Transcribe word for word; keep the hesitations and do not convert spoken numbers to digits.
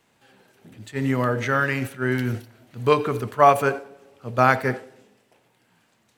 We continue our journey through the book of the prophet Habakkuk.